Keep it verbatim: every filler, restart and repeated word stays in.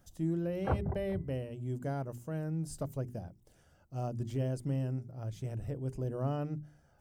It's too late, baby. You've got a friend. Stuff like that. Uh, the Jazz Man, uh, she had a hit with later on.